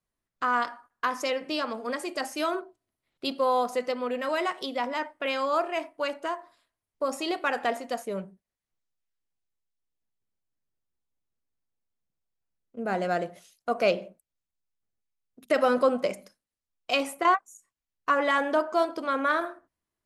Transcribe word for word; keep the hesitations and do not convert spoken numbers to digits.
a hacer, digamos, una citación tipo, se te murió una abuela y das la peor respuesta posible para tal situación. Vale, vale. Ok, te pongo en contexto. Estás hablando con tu mamá